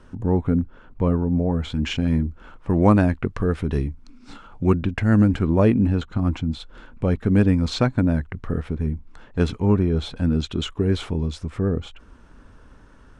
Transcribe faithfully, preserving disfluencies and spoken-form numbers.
broken by remorse and shame for one act of perfidy, would determine to lighten his conscience by committing a second act of perfidy, as odious and as disgraceful as the first.